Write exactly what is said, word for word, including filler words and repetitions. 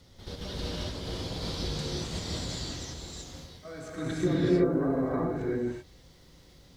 La descripción